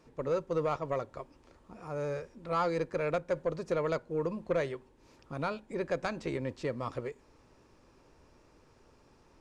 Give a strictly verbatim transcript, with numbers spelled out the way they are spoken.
பொதுவாக வழக்கம். அது ராகு இருக்கிற இடத்தை பொறுத்து சில விலை கூடும் குறையும், ஆனால் இருக்கத்தான் செய்யும் நிச்சயமாகவே.